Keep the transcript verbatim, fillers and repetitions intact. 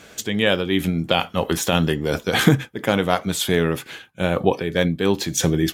Yeah, that even that notwithstanding, the, the, the kind of atmosphere of uh, what they then built in some of these